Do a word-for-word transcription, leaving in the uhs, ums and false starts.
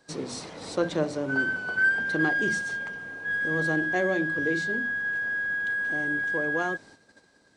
Such as um, Tema East, there was an error in collation, and for a while